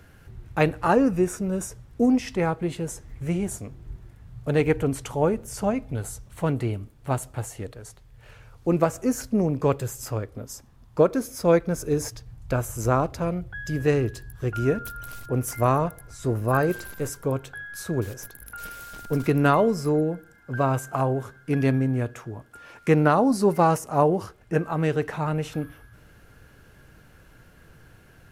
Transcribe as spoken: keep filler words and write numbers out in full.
Ein allwissendes, unsterbliches Wesen. Und er gibt uns treu Zeugnis von dem, was passiert ist. Und was ist nun Gottes Zeugnis? Gottes Zeugnis ist, dass Satan die Welt regiert, und zwar soweit es Gott zulässt. Und genau so war es auch in der Miniatur. Genauso war es auch im amerikanischen